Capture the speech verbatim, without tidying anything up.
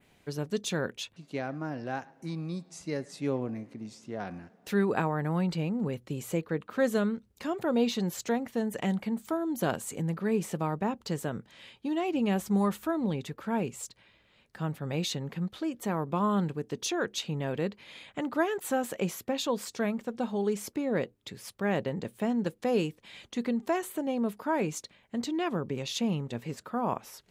of the church. Through our anointing with the sacred chrism, confirmation strengthens and confirms us in the grace of our baptism, uniting us more firmly to Christ. Confirmation completes our bond with the church, he noted, and grants us a special strength of the Holy Spirit to spread and defend the faith, to confess the name of Christ, and to never be ashamed of his cross.